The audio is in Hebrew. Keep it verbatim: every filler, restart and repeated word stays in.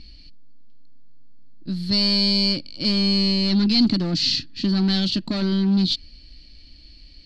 ומגן קדוש, שזה אומר שכל מי